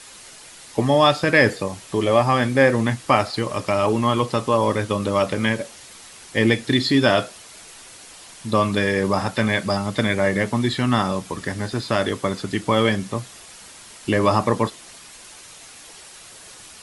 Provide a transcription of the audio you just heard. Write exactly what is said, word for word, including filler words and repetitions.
¿Cómo va a ser eso? Tú le vas a vender un espacio a cada uno de los tatuadores donde va a tener electricidad, donde vas a tener, van a tener aire acondicionado porque es necesario para ese tipo de eventos. Le vas a proporcionar